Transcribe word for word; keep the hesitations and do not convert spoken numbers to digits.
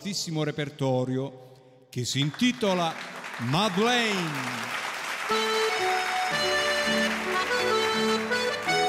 vastissimo repertorio che si intitola Madeleine.